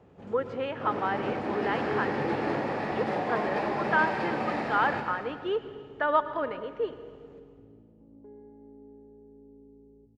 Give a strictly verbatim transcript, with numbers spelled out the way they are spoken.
مجھے ہمارے مولائی خان کی اس قدر متاثر کن کار آنے کی توقع نہیں تھی۔